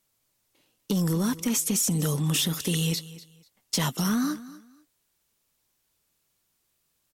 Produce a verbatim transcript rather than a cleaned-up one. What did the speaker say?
İnqilab dəstəsində olmuşuq deyir. Cavab